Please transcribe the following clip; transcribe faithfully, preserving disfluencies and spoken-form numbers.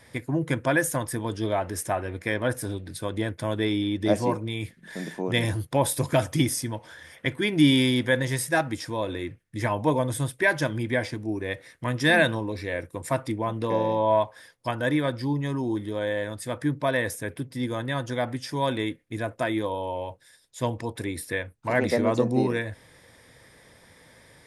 Che comunque in palestra non si può giocare d'estate perché le palestre sono- sono- diventano dei, dei Eh sì, forni, sono dei de- forni. un posto caldissimo. E quindi per necessità beach volley, diciamo, poi quando sono in spiaggia mi piace pure, ma in generale Mm, non lo cerco. Infatti ok. quando, quando arriva giugno-luglio e non si va più in palestra e tutti dicono andiamo a giocare a beach volley, in realtà io sono un po' triste. Sai che Magari ci cambia vado gentile? pure.